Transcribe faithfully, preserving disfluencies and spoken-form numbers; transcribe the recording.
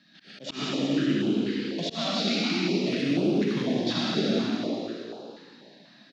Og så kommer det ud. Og så er det ikke, at nogen kommer til at